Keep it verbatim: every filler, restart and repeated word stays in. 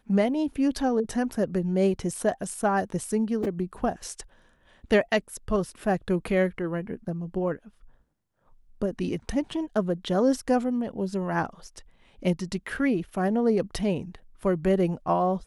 Many futile attempts have been made to set aside the singular bequest. Their ex post facto character rendered them abortive. But the attention of a jealous government was aroused, and a decree finally obtained forbidding all